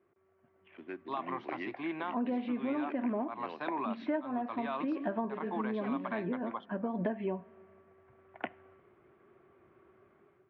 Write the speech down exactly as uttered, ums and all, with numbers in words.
La prostaciclina engagé volontairement, il sert dans l'infanterie avant de devenir mitrailleur à bord d'avions.